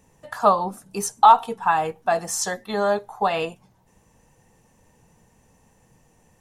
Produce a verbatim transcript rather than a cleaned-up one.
The cove is occupied by the circular quay.